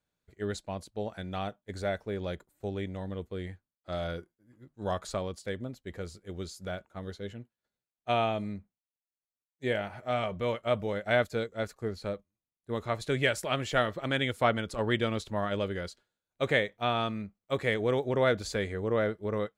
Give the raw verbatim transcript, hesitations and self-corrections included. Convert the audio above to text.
irresponsible and not exactly like fully normatively uh, rock solid statements because it was that conversation. Um, yeah. Oh boy. Oh boy. I have to. I have to clear this up. Do you want coffee still? Yes. I'm in the shower. I'm ending in five minutes. I'll read donos tomorrow. I love you guys. Okay. Um. Okay. What do, what do I have to say here? What do I? What do I?